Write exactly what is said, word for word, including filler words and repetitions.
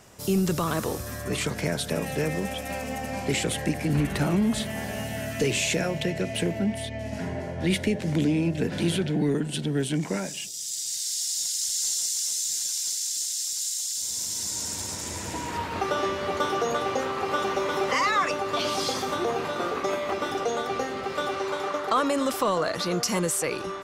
In the Bible, they shall cast out devils, they shall speak in new tongues, they shall take up serpents. These people believe that these are the words of the risen Christ. I'm in La Follette in Tennessee.